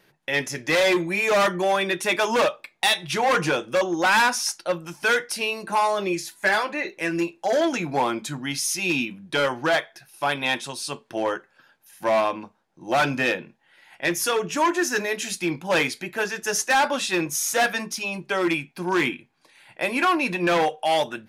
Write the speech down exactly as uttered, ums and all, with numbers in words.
And today we are going to take a look at Georgia, the last of the thirteen colonies founded and the only one to receive direct financial support from London. And so Georgia's an interesting place because it's established in seventeen thirty-three. And you don't need to know all the